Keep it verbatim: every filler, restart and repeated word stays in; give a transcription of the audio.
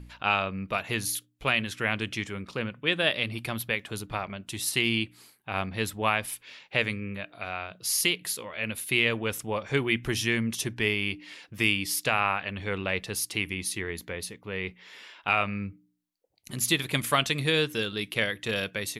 um, but his plane is grounded due to inclement weather, and he comes back to his apartment to see um, his wife having uh, sex or an affair with what who we presumed to be the star in her latest T V series, basically. Um, Instead of confronting her, the lead character basically